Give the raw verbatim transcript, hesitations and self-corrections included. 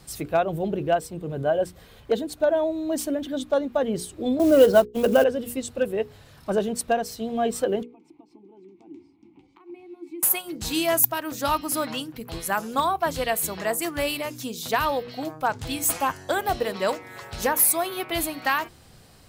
Ficaram, vão brigar sim por medalhas e a gente espera um excelente resultado em Paris. O número exato de medalhas é difícil prever, mas a gente espera sim uma excelente participação do Brasil em Paris. A menos de cem dias para os Jogos Olímpicos, a nova geração brasileira que já ocupa a pista Ana Brandão já sonha em representar